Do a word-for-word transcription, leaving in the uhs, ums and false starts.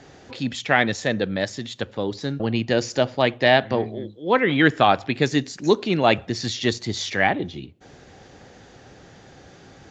keeps trying to send a message to Fosun when he does stuff like that. But mm-hmm. what are your thoughts? Because it's looking like this is just his strategy.